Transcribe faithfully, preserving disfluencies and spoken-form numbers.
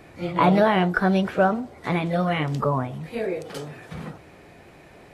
Mm-hmm. I know where I'm coming from, and I know where I'm going. Period.